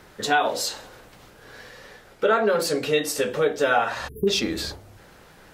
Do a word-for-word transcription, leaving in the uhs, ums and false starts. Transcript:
towels. But I've known some kids to put uh, tissues